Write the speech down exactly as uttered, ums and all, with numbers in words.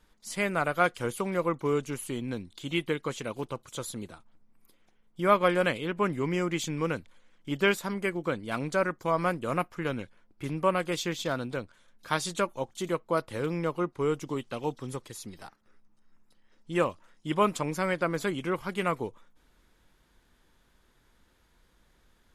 세 나라가 결속력을 보여줄 수 있는 길이 될 것이라고 덧붙였습니다. 이와 관련해 일본 요미우리 신문은 이들 삼 개국은 양자를 포함한 연합훈련을 빈번하게 실시하는 등 가시적 억지력과 대응력을 보여주고 있다고 분석했습니다. 이어 이번 정상회담에서 이를 확인하고